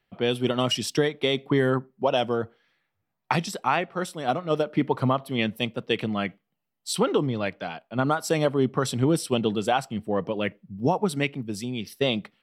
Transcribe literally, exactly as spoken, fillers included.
is. We don't know if she's straight, gay, queer, whatever. I just, I personally, I don't know that people come up to me and think that they can like swindle me like that. And I'm not saying every person who is swindled is asking for it, but like what was making Vizzini think